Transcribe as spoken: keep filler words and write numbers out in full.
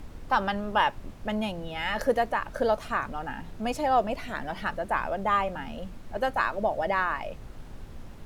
แต่มันแบบมันอย่างเงี้ยคือจ๊ะจ๋าคือเราถามแล้วนะไม่ใช่เราไม่ถามเราถามจ๊ะจ๋าว่าได้ไหมแล้วจ๊ะจ๋าก็บอกว่าได้